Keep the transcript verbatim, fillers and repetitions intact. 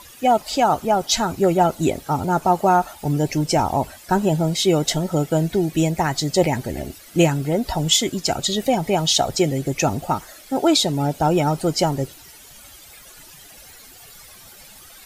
要跳要唱又要演啊。那包括我们的主角哦，冈田亨是由成河跟渡边大志这两个人两人同饰一角，这是非常非常少见的一个状况。那为什么导演要做这样的